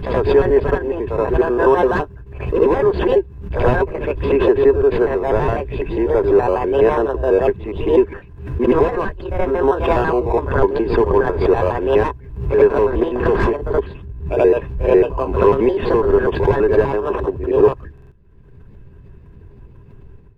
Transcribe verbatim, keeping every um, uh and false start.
Instalaciones administrativas, y bueno, sí, claro que se exige, siempre se va a exigir a la ciudadanía, se va a exigir. Y bueno, aquí tenemos ya un compromiso con la ciudadanía de dos mil doscientos, el, el compromiso de los cuales ya hemos cumplido